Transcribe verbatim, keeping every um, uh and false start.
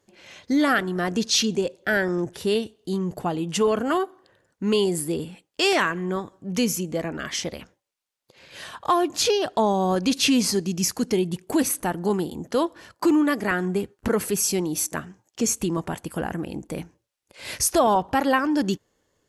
L'anima decide anche in quale giorno, mese e anno desidera nascere. Oggi ho deciso di discutere di questo argomento con una grande professionista che stimo particolarmente. Sto parlando di